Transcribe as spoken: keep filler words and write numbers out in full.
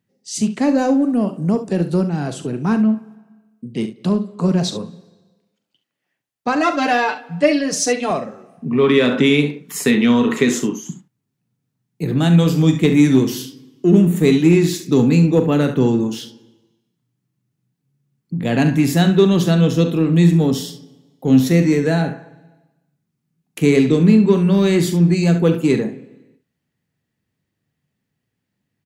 si cada uno no perdona a su hermano de todo corazón. Palabra del Señor. Gloria a ti, Señor Jesús. Hermanos muy queridos, un feliz domingo para todos. Garantizándonos a nosotros mismos con seriedad que el domingo no es un día cualquiera.